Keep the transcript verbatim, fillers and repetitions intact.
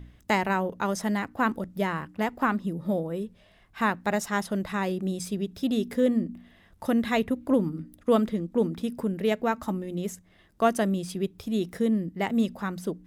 แต่เราเอาชนะความอดอยากและความหิวโหยหากประชาชนไทยมีชีวิตที่ดีขึ้นคนไทยทุกกลุ่มรวมถึงกลุ่มที่คุณเรียกว่าคอมมิวนิสต์ก็จะมีชีวิตที่ดีขึ้นและมีความสุข